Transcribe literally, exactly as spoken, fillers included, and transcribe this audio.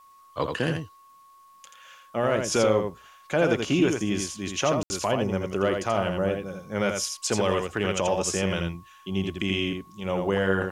Okay. All right. So kind of the key with these these chums is finding them at the right time, right? And that's similar with pretty much all the salmon. You need to be, you know, where